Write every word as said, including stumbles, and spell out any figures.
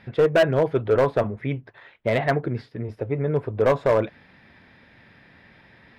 شايف بقى ان هو في الدراسة مفيد؟ يعني احنا ممكن نستفيد منه في الدراسة ولا